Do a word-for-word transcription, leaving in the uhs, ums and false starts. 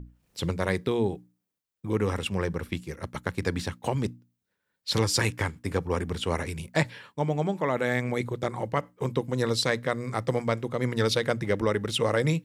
Sementara itu, gue udah harus mulai berpikir apakah kita bisa komit selesaikan tiga puluh hari bersuara ini. Eh, ngomong-ngomong kalau ada yang mau ikutan Opat untuk menyelesaikan atau membantu kami menyelesaikan tiga puluh hari bersuara ini,